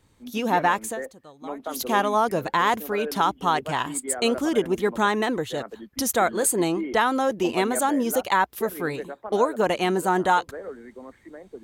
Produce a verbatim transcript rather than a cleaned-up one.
You have access to the largest catalog of ad-free top podcasts included with your Prime membership. To start listening, download the Amazon Music app for free or go to amazon dot com.